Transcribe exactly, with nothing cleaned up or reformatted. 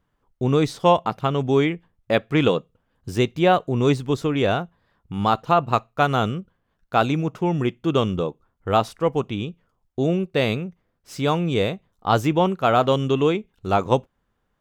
ঊনৈছশ আঠানব্বৈৰ এপ্ৰিলত যেতিয়া ঊনৈছ বছৰীয়া মাথাভাকান্নান কালিমুথুৰ মৃত্যুদণ্ডক ৰাষ্ট্ৰপতি ওং টেং চিয়ংয়ে আজীৱন কাৰাদণ্ডলৈ লাঘৱ